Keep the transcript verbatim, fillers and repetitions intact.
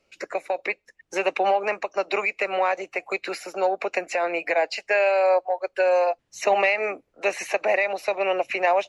такъв опит, за да помогнем пък на другите младите, които са много потенциални играчи, да могат да се умеем да се съберем, особено на финала.